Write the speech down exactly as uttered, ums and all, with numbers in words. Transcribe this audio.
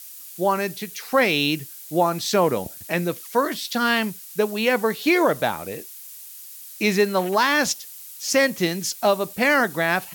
wanted to trade Juan Soto. And the first time that we ever hear about it is in the last sentence of a paragraph